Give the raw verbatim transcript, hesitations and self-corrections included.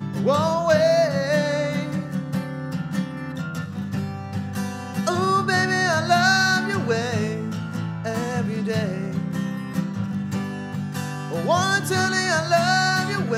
Whoa, way. Oh, baby, I love your way every day. I wanna tell you I love